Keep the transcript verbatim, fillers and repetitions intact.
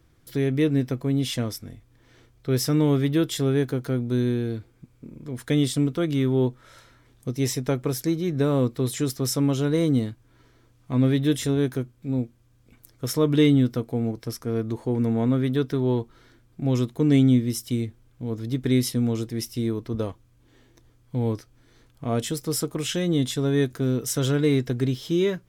что я бедный такой несчастный. То есть оно ведет человека как бы, в конечном итоге его, вот если так проследить, да, то чувство саможаления, оно ведет человека, ну, к ослаблению такому, так сказать, духовному, оно ведет его, может к унынию вести, вот, в депрессию может вести его туда. Вот. А чувство сокрушения, человек сожалеет о грехе,